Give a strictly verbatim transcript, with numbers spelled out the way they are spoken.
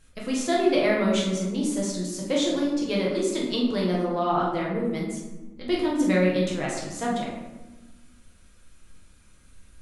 If we study the air motions in these systems sufficiently to get at least an inkling of the law of their movements, it becomes a very interesting subject.